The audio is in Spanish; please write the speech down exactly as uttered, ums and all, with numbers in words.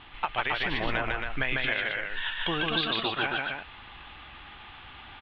Aparece Mona Mayfair, poderosa bruja